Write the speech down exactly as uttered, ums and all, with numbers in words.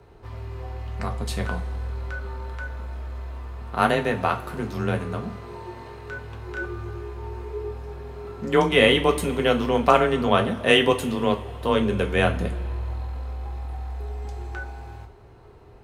아까 제거. 아래배 마크를 눌러야 된다고? 여기 A 버튼 그냥 누르면 빠른 이동 아니야? A 버튼 눌러 떠있는데 왜 안 돼?